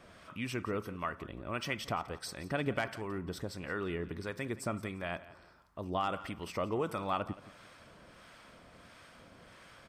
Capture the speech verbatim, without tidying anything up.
user growth and marketing. I want to change topics and kind of get back to what we were discussing earlier, because I think it's something that a lot of people struggle with and a lot of people